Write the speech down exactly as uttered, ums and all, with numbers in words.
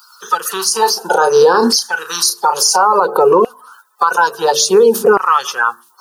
Superfícies radiants per dispersar la calor per radiació infraroja.